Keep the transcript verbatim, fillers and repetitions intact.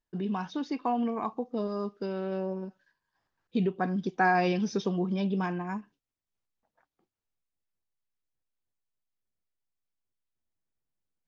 Lebih masuk sih kalau menurut aku ke ke kehidupan kita yang sesungguhnya gimana.